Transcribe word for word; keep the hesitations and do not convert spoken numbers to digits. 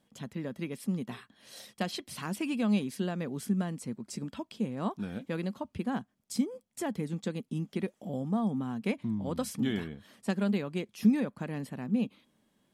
자, 들려드리겠습니다. 자, 십사 세기경에 이슬람의 오스만 제국, 지금 터키예요. 네. 여기는 커피가 진짜 대중적인 인기를 어마어마하게 음. 얻었습니다. 예. 자, 그런데 여기에 중요 역할을 한 사람이